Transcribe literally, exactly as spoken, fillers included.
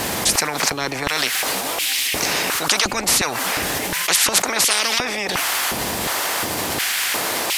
Você ter a oportunidade de ver ali. O que que aconteceu? As pessoas começaram a vir.